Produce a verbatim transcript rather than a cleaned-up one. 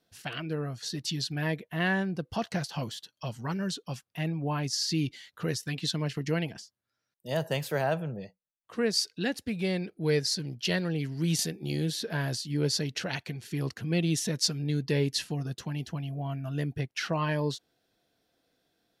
founder of Citius Mag and the podcast host of Runners of N Y C. Chris, thank you so much for joining us. Yeah, thanks for having me. Chris, let's begin with some generally recent news as U S A Track and Field Committee set some new dates for the twenty twenty-one Olympic trials.